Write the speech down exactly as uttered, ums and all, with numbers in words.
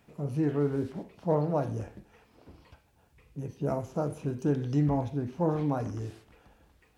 Quand il relevait Fort-Maillet. Et puis en fait, c'était le dimanche de Fort-Maillet.